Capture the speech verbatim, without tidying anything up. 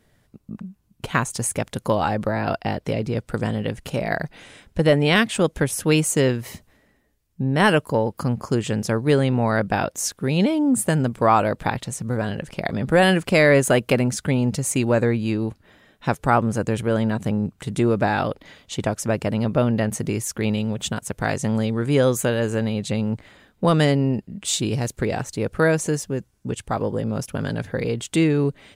cast a skeptical eyebrow at the idea of preventative care. But then the actual persuasive medical conclusions are really more about screenings than the broader practice of preventative care. I mean, preventative care is like getting screened to see whether you have problems that there's really nothing to do about. She talks about getting a bone density screening, which not surprisingly reveals that as an aging woman, she has pre-osteoporosis, with which probably most women of her age do.